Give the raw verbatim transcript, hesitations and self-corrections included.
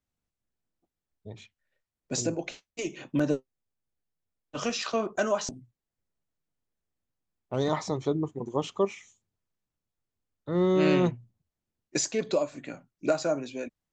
ماشي. بس طب اوكي، مدغشقر انا احسن. يعني احسن فيلم في مدغشقر؟ امم أه... اسكيب تو افريكا ده احسن بالنسبه لي.